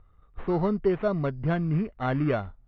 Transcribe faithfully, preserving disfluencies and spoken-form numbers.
सोहंतेचा मध्यान्ही Alia.